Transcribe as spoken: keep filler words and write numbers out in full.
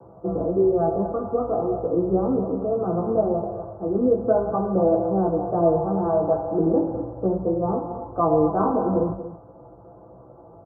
Tại vì cái phốt rất là an trị với những cái mà vấn đề là giống như sơn không đẹp hay là bị tè hay là đặc biệt thì em sẽ dán. Còn có bệnh gì